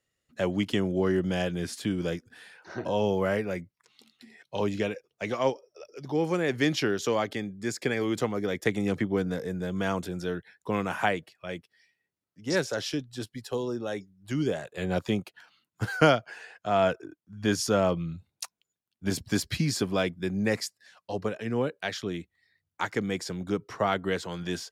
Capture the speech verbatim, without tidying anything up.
at Weekend Warrior Madness too. Like, oh, right, like, oh, you got to like, oh, go on an adventure so I can disconnect. We were talking about like taking young people in the in the mountains or going on a hike. Like, yes, I should just be totally like do that. And I think uh, this um this this piece of like the next. Oh, but you know what? Actually, I can make some good progress on this